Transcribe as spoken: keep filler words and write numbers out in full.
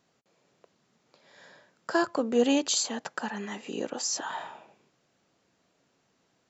как уберечься от коронавируса